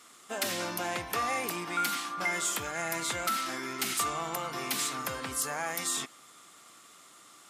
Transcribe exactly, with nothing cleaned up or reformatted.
My baby, my treasure， 爱与你多理想和你在一起。